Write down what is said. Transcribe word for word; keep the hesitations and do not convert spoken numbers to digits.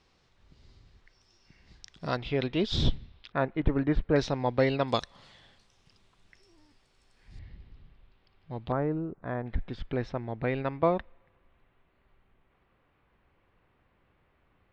and here it is, and it will display some mobile number, mobile and display some mobile number.